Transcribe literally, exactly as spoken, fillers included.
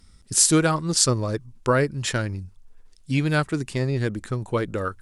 It stood out in the sunlight, bright and shining, even after the canyon had become quite dark.